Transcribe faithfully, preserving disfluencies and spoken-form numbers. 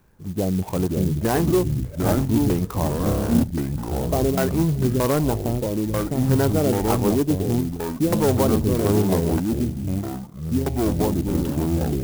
جنگ مخالف این جنگ رو تشدید به این کار. بنابراین هزاران نفر به نظر از عقایدشون یا به عنوان دشمن یا به عنوان